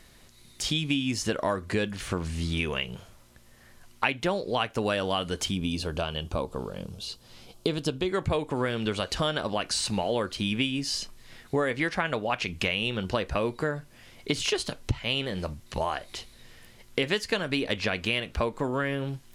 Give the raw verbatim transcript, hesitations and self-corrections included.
T Vs that are good for viewing. I don't like the way a lot of the T Vs are done in poker rooms. If it's a bigger poker room, there's a ton of like smaller T Vs where if you're trying to watch a game and play poker, it's just a pain in the butt. If it's going to be a gigantic poker room,